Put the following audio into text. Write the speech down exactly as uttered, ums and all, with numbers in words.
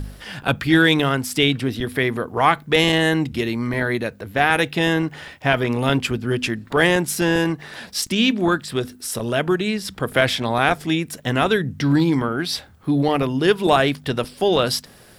appearing on stage with your favorite rock band, getting married at the Vatican, having lunch with Richard Branson. Steve works with celebrities, professional athletes, and other dreamers who want to live life to the fullest